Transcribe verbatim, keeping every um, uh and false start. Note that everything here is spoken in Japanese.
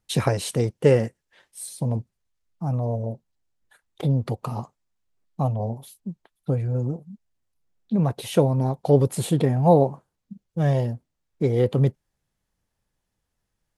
支配していて、その、あの、金とか、あの、そういう、まあ、希少な鉱物資源を、えーえーと、み